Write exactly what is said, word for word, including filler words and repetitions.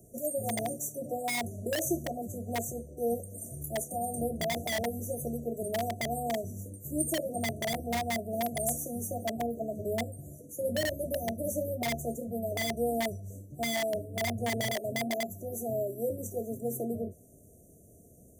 मुझे जो है இப்போ பேசிக் தமிழ் சீட்ல ஷிஃப்ட் ஸ்டாண்ட் டாட் அதெல்லாம் ஈஸியாக சொல்லி கொடுத்துருவேன். அப்புறம் ஃபியூச்சரில் நம்ம டைம்லாம் இருக்கலாம், டாக்ஸ் ஈஸியாக கண்ட்ரோல் பண்ண முடியும். ஸோ இதே வந்துட்டு அக்ரெசிவ் டாக்ஸ் வச்சுருப்பீங்க, அதாவது நாட் ஜாலர் அந்த மாதிரி டாக்ஸ்க்கு ஏர்லி ஸ்டேஜஸ்லேயே சொல்லி கொடுத்து